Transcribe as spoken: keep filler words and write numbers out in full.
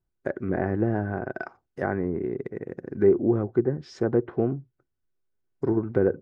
ما أهلها يعني ضايقوها وكده، سابتهم رور البلد.